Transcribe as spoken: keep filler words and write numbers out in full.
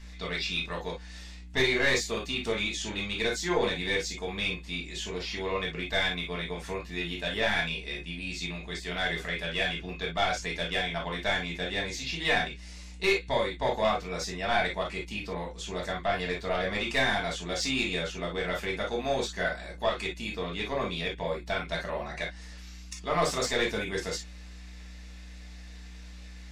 reciproco. Per il resto titoli sull'immigrazione, diversi commenti sullo scivolone britannico nei confronti degli italiani, eh, divisi in un questionario fra italiani punto e basta, italiani napoletani e italiani siciliani, e poi poco altro da segnalare, qualche titolo sulla campagna elettorale americana, sulla Siria, sulla guerra fredda con Mosca, eh, qualche titolo di economia e poi tanta cronaca. La nostra scaletta di questa